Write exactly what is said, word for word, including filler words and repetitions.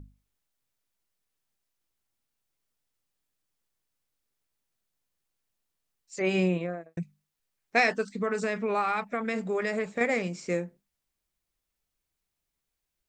Sim, é. É, tanto que, por exemplo, lá para mergulho é referência.